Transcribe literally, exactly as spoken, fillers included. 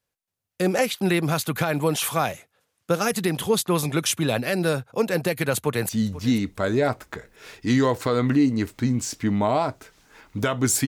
Im echten Leben hast du keinen Wunsch frei. Bereite dem trostlosen Glücksspiel ein Ende und entdecke das Potenzial. Идеи порядка, ее оформление в принципе МААТ, дабы